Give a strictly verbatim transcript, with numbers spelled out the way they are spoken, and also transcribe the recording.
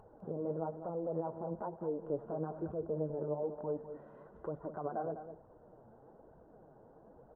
en el bastón de la Santa que, que están aquí, que desde luego pues, pues acabará de